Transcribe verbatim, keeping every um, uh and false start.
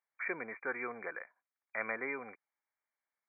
minister येऊन गेले, M L A येऊन गेले,